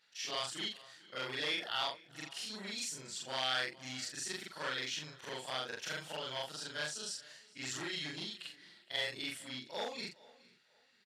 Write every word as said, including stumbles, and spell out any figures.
Last week, uh, we laid out the key reasons why the specific correlation profile that trend following offers investors is really unique. And if we only